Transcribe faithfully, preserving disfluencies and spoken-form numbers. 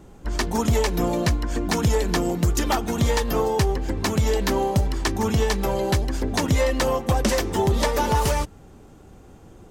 Gurieno, Gurieno, mutima Gurieno, Gurieno, Gurieno, Gurieno, Guatemala.